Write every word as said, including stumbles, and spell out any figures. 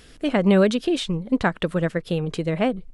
They had no education and talked of whatever came into their head.